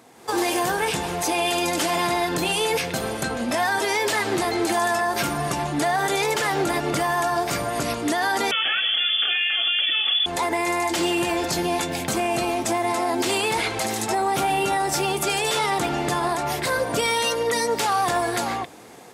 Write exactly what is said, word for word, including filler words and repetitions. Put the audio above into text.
내가 왜 제일 잘하니 너를 만난 것 너를 만난 것 너를 안 한 일 중에 제일 잘한 일 너와 헤어지지 않은 것 함께 있는 것